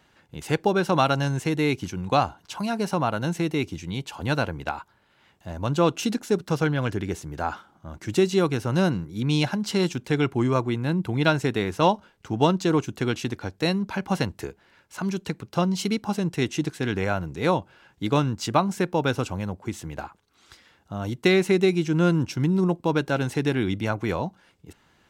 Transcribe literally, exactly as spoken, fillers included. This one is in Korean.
세법에서 말하는 세대의 기준과 청약에서 말하는 세대의 기준이 전혀 다릅니다. 먼저 취득세부터 설명을 드리겠습니다. 어, 규제 지역에서는 이미 한 채의 주택을 보유하고 있는 동일한 세대에서 두 번째로 주택을 취득할 땐 팔 퍼센트, 삼 주택부터는 십이 퍼센트의 취득세를 내야 하는데요. 이건 지방세법에서 정해놓고 있습니다. 어, 이때의 세대 기준은 주민등록법에 따른 세대를 의미하고요.